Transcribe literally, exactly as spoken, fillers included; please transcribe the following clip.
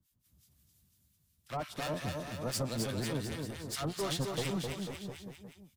சந்தோஷத்தை